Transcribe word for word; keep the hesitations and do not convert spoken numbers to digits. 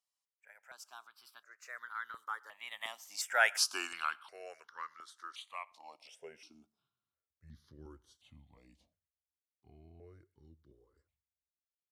During a press conference, State Chairman Arnon Bar-David announced these strikes, stating, "I call on the Prime Minister, stop the legislation before it's too late." Boy, oh boy.